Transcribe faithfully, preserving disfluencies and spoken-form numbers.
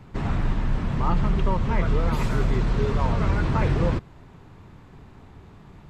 马上就到太和，让司机知道太和。